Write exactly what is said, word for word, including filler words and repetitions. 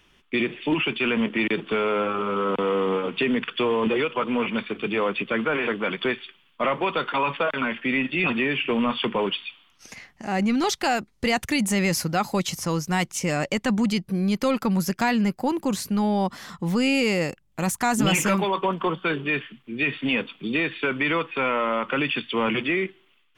перед слушателями, перед э, теми, кто дает возможность это делать и так далее, и так далее. То есть работа колоссальная впереди. Надеюсь, что у нас все получится. Немножко приоткрыть завесу, да, хочется узнать. Это будет не только музыкальный конкурс, но вы, рассказывая... Никакого своем... конкурса здесь, здесь нет. Здесь берется количество людей,